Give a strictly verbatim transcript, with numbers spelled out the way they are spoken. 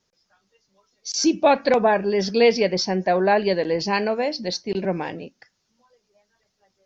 S'hi pot trobar l'església de Santa Eulàlia de les Ànoves, d'estil romànic.